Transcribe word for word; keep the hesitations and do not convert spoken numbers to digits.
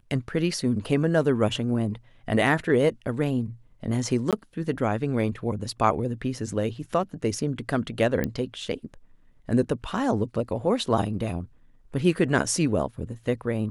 And pretty soon came another rushing wind, and after it a rain, and as he looked through the driving rain toward the spot where the pieces lay, he thought that they seemed to come together and take shape, and that the pile looked like a horse lying down, but he could not see well for the thick rain.